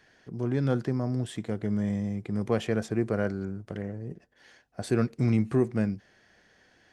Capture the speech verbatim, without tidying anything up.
Volviendo al tema música que me, que me pueda llegar a servir para, el- para hacer un, un improvement.